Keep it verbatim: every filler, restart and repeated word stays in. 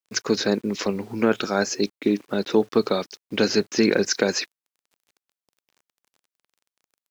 Quotienten von hundertdreißig gilt man als hochbegabt, unter siebzig als geistig